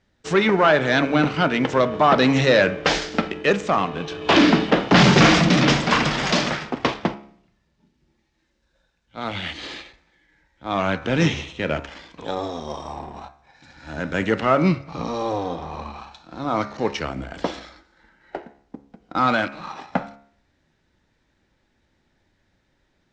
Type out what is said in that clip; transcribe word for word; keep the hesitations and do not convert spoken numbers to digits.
Free right hand went hunting for a bobbing head. It found it. All right. All right, Betty, get up. Oh. I beg your pardon? Oh. And I'll quote you on that. Now then.